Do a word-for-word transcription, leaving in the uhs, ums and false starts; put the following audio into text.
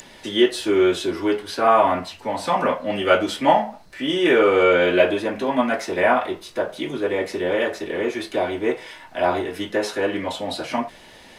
Essayer de se, se jouer tout ça un petit coup ensemble, on y va doucement, puis euh, la deuxième tourne on accélère, et petit à petit vous allez accélérer, accélérer jusqu'à arriver à la vitesse réelle du morceau en sachant